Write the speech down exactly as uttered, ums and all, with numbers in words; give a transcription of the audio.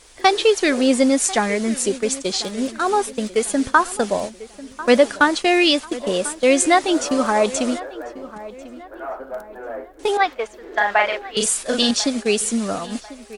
Countries where reason is stronger than superstition, we almost think this impossible. Where the contrary is the case, there is nothing too hard to be. Something like this was done by the priests of ancient Greece and Rome.